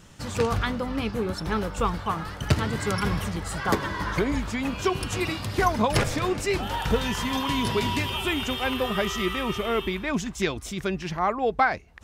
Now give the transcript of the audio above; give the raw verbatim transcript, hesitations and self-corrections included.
是说安东内部有什么样的状况，那就只有他们自己知道。陈玉君中距离跳投球进，可惜无力回天，最终安东还是以六十二比六十九七分之差落败。